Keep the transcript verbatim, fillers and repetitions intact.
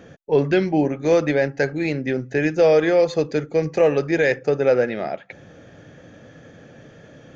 Oldenburgo diventa quindi un territorio sotto il controllo diretto della Danimarca.